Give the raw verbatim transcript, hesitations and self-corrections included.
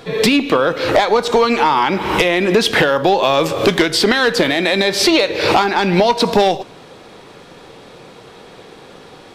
deeper at what's going on in this parable of the Good Samaritan. And, and I see it on, on multiple